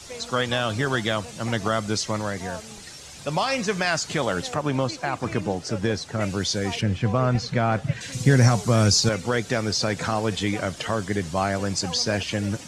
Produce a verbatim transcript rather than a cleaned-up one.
right now. Here we go. I'm going to grab this one right here. The Minds of Mass Killer. It's probably most applicable to this conversation. Siobhan Scott here to help us uh, break down the psychology of targeted violence, obsession,